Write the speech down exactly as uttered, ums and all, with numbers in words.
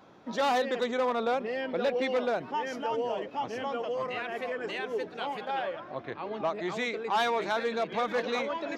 Jahil because you don't want to learn, name but let war. people learn. You can't slander. You can't slander. They are fitna, fitna, fitna. Okay. Look, you see, I was having a perfectly